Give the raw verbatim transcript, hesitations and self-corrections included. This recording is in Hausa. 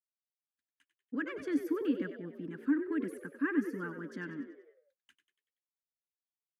Waɗancan su ne dabbobi na farko da suka fara zuwa wajen.